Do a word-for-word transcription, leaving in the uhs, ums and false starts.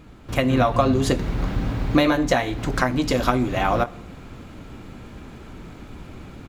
แค่นี้เราก็รู้สึกไม่มั่นใจทุกครั้งที่เจอเขาอยู่แล้ว